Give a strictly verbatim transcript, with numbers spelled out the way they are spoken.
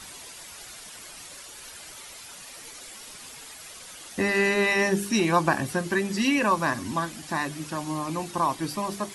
Eh, sì, vabbè, sempre in giro, beh, ma cioè, diciamo, non proprio. Sono stato